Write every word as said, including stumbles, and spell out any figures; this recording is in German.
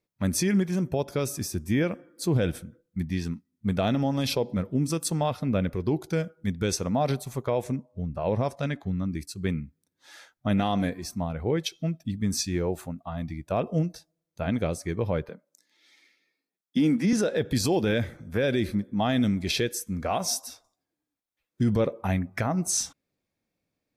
Mein Ziel mit diesem Podcast ist es, dir zu helfen, mit diesem, mit deinem Online-Shop mehr Umsatz zu machen, deine Produkte mit besserer Marge zu verkaufen und dauerhaft deine Kunden an dich zu binden. Mein Name ist Mare Heutsch und ich bin C E O von ein Digital und dein Gastgeber heute. In dieser Episode werde ich mit meinem geschätzten Gast über ein ganz